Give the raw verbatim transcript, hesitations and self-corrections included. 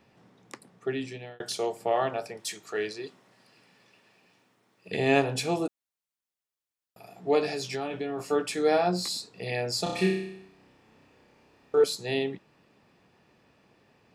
Pretty generic so far, nothing too crazy. And until the uh, what has Johnny been referred to as? And some people first name